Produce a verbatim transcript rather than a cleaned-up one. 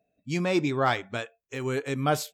You may be right, but it w- it must